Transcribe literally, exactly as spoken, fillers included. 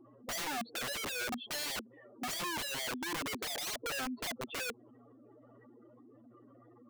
When the unit is at operating temperature,